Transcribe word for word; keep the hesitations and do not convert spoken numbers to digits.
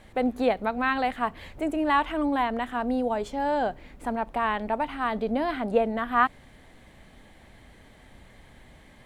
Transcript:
เป็นเกียรติมากๆเลยค่ะจริงๆแล้วทางโรงแรมนะคะมีวอยเชอร์สำหรับการรับประทานดินเนอร์อาหารเย็นนะคะ